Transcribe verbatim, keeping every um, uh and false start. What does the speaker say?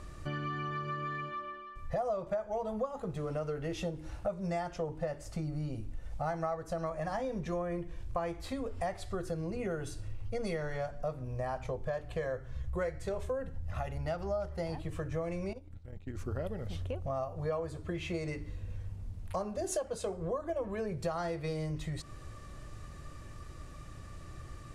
Hello Pet World, and welcome to another edition of Natural Pets T V. I'm Robert Semro, and I am joined by two experts and leaders in the area of natural pet care. Greg Tilford, Heidi Nevela, thank you for joining me. Thank you for having us. Thank you. Well, we always appreciate it. On this episode, we're going to really dive into